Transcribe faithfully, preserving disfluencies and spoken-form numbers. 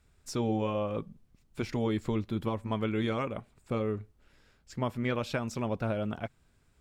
så uh, förstår ju fullt ut varför man väljer att göra det. För ska man förmedla känslan av att det här är en